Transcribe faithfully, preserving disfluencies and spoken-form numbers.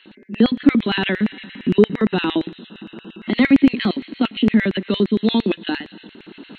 milk her bladder, move her bowels, and everything else, suction her that goes along with that.